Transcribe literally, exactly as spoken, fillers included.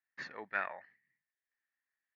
Obel.